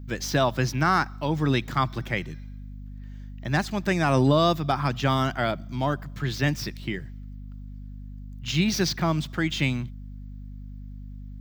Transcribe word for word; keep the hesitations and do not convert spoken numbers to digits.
of itself is not overly complicated. And that's one thing that I love about how John, uh, Mark presents it here. Jesus comes preaching